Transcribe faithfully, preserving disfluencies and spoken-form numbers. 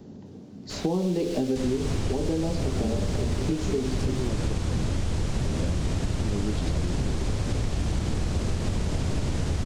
Swan Lake Avenue, Wanderlust Hotel, and Queensway City.